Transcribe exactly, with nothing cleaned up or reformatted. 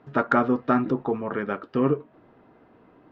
destacado tanto como redactor